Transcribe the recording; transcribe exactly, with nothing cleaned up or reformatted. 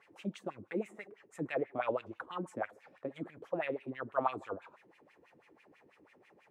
teach them basic synthetic biology concepts that you can play in your browser.